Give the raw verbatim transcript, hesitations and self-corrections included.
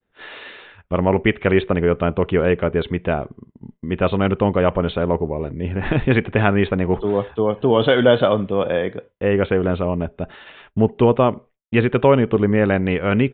Varmaan ollut pitkä lista niin jotain Tokio eikä ties mitä, mitä sanoja nyt onkaan Japanissa elokuvalle, niin, ja sitten tehdään niistä... Niin kuin, tuo, tuo, tuo se yleensä on tuo eikä. Eikä se yleensä on, että... Mutta tuota, ja sitten toinen tuli mieleen, niin Nick